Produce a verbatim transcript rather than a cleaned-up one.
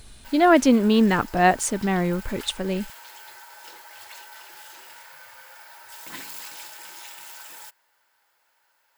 You know I didn't mean that, Bert, said Mary reproachfully.